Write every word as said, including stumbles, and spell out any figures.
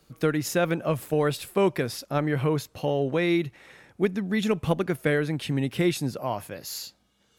thirty-seven of Forest Focus. I'm your host, Paul Wade, with the Regional Public Affairs and Communications Office.